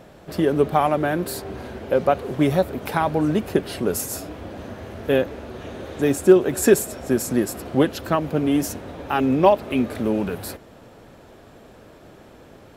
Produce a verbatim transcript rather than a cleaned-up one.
here in the Parliament, uh, but we have a carbon leakage list. Uh, they still exist, this list, which companies are not included.